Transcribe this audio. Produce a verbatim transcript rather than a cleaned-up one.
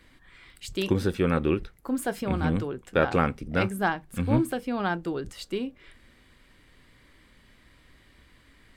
Știi? Cum să fii un adult? Cum să fii uh-huh. un adult. Pe da. Atlantic, da? Exact. Uh-huh. Cum să fii un adult, știi?